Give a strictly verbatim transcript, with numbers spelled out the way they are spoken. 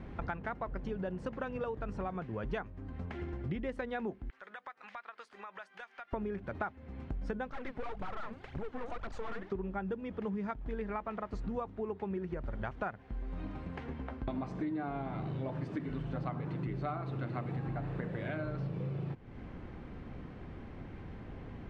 akan kapal kecil dan seberangi lautan selama dua jam. Di Desa Nyamuk, terdapat empat ratus lima belas daftar pemilih tetap. Sedangkan di Pulau Barang, dua puluh kotak suara diturunkan demi penuhi hak pilih delapan ratus dua puluh pemilih yang terdaftar. Mestinya logistik itu sudah sampai di desa, sudah sampai di tingkat P P S.